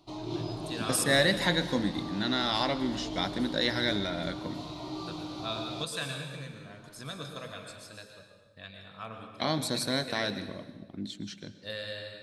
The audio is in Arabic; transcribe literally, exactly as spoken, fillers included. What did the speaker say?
بس يا ريت حاجه كوميدي، ان انا عربي مش بعتمد اي حاجه الا كوميدي. طب آه بص، يعني ممكن يبقى- كنت زمان بتفرج على مسلسلات بقى يعني عربي اه كوميدي مسلسلات كده عادي بقى، ما عنديش مشكله. آه